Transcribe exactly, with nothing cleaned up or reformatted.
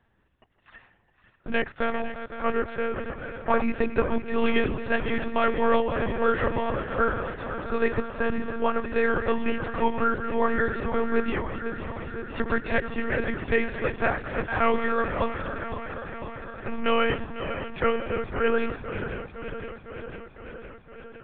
The next panel, Hunter says, why do you think the Ophelians sent you to my world and worship on Earth, so they could send one of their elite covert warriors to go with you, to protect you as you face the fact of how you're a punk? Annoyed, Joseph, really?